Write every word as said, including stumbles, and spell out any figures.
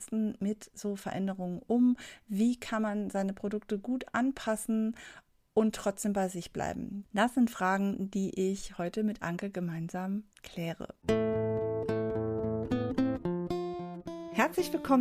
mit so Veränderungen um? Wie kann man seine Produkte gut anpassen und trotzdem bei sich bleiben? Das sind Fragen, die ich heute mit Anke gemeinsam kläre. Herzlich willkommen